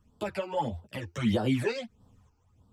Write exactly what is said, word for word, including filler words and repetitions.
Pas comment, elle peut y arriver?